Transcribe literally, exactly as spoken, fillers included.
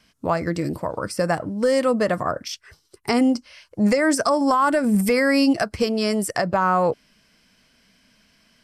while you're doing core work. So that little bit of arch. And there's a lot of varying opinions about